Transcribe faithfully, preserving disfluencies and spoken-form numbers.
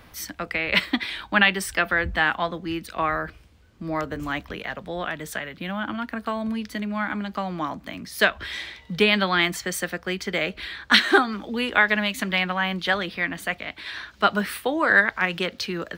Okay, when I discovered that all the weeds are more than likely edible, I decided, you know what, I'm not going to call them weeds anymore. I'm going to call them wild things. So dandelion specifically today. Um, we are going to make some dandelion jelly here in a second. But before I get to